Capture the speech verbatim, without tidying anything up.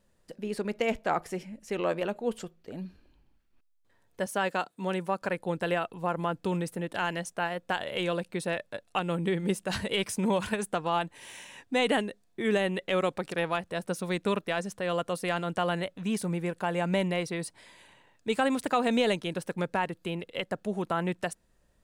viisumitehtaaksi silloin vielä kutsuttiin. Tässä aika moni vakkarikuuntelija varmaan tunnisti nyt äänestä, että ei ole kyse anonyymistä ex-nuoresta, vaan meidän Ylen Eurooppa-kirjeenvaihtajasta Suvi Turtiaisesta, jolla tosiaan on tällainen viisumivirkailijan menneisyys, mikä oli musta kauhean mielenkiintoista, kun me päädyttiin, että puhutaan nyt tästä